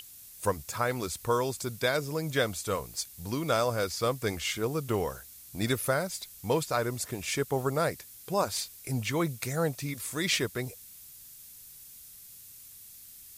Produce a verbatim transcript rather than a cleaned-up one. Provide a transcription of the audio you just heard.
From timeless pearls to dazzling gemstones, Blue Nile has something she'll adore. Need it fast? Most items can ship overnight. Plus, enjoy guaranteed free shipping